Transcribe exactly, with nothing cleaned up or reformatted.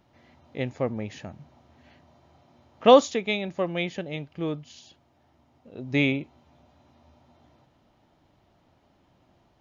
information. Cross-checking information includes the